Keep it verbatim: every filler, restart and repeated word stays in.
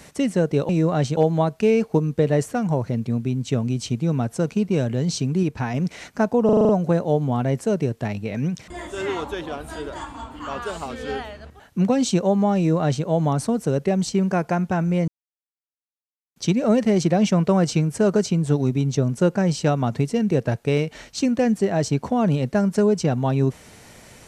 制作着油也是乌麻粿，分别来送予现场民众。伊市长嘛做起着人形立牌，甲各路农会乌麻来做着代言。这是我最喜欢吃的，保证好吃。不管是乌麻油，还是乌麻所做的点心甲干拌面。 市里红一题是咱相当的清楚，佮亲自为民众做介绍嘛，推荐着大家。圣诞节也是跨年会当做伙食麻油。